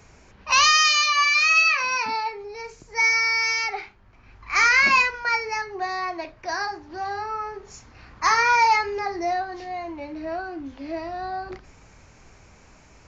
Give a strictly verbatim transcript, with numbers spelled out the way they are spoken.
I am alone and home.